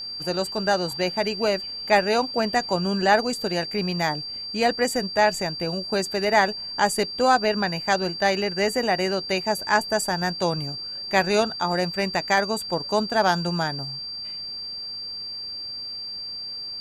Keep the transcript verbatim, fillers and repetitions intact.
De los condados Béjar y Webb, Carreón cuenta con un largo historial criminal y al presentarse ante un juez federal aceptó haber manejado el tráiler desde Laredo, Texas hasta San Antonio. Carreón ahora enfrenta cargos por contrabando humano.